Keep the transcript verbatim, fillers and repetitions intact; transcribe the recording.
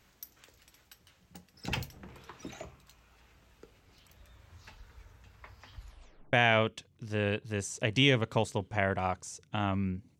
About the this idea of a coastal paradox. Um,